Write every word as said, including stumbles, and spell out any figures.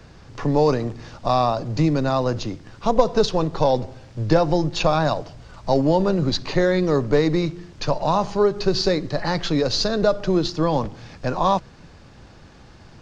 promoting uh, demonology. How about this one called Devil Child? A woman who's carrying her baby to offer it to Satan, to actually ascend up to his throne and offer